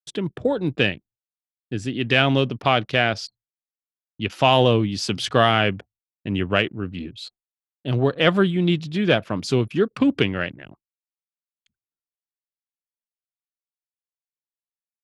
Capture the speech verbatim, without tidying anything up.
most important thing is that you download the podcast, you follow, you subscribe, and you write reviews. And wherever you need to do that from. So if you're pooping right now,